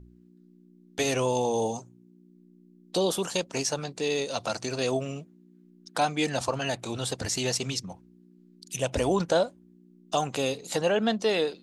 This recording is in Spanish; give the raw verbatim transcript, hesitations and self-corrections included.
Pero todo surge precisamente a partir de un cambio en la forma en la que uno se percibe a sí mismo. Y la pregunta, aunque generalmente